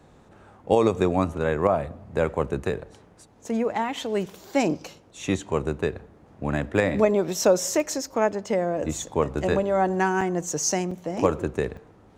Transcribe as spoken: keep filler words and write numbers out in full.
All of the ones that I write, they're cuarteteras. So you actually think... She's cuartetera. When I play... When you're, so six is cuartetera. It's cuartetera. And when you're on nine, it's the same thing? Cuartetera.